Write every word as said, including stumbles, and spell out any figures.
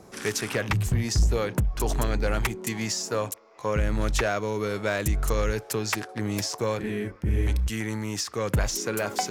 به چکرلیک فریستایل تخممه دارم هیت دیویستا کار ما جوابه ولی کار تو زیقی میسکال میگیری میسکال دست لفظ